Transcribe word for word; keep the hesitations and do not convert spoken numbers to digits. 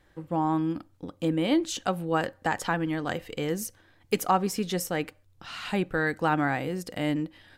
wrong image of what that time in your life is. It's obviously just like hyper glamorized and